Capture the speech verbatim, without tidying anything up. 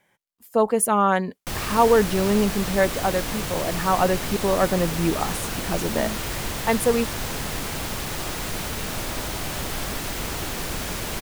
focus on how we're doing and compare it to other people and how other people are going to view us because of it. And so we